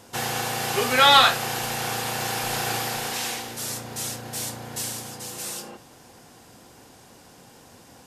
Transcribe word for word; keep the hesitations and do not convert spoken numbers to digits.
Moving on.